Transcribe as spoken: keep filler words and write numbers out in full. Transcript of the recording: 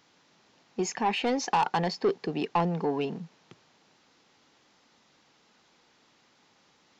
discussions are understood to be ongoing